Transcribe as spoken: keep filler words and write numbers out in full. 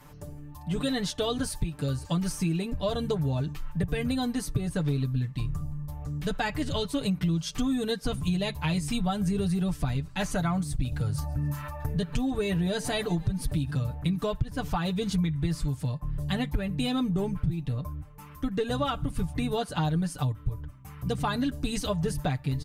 You can install the speakers on the ceiling or on the wall depending on the space availability. The package also includes two units of E L A C I C one zero zero five as surround speakers. The two-way rear side open speaker incorporates a five inch mid-bass woofer and a twenty millimeter dome tweeter to deliver up to fifty watts R M S output. The final piece of this package